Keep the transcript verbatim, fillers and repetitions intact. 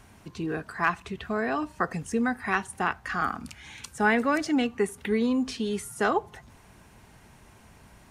do a craft tutorial for consumer crafts dot com. So I'm going to make this green tea soap,